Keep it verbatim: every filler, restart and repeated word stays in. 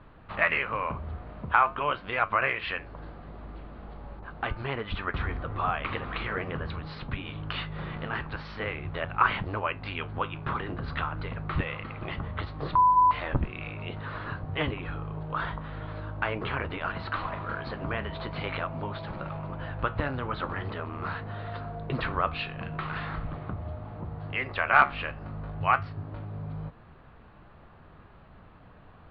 Anywho, how goes the operation? I've managed to retrieve the pie and get him carrying it as we speak. And I have to say that I have no idea what you put in this goddamn thing, because it's heavy. Anywho, I encountered the ice climbers and managed to take out most of them, but then there was a random interruption. Interruption? What?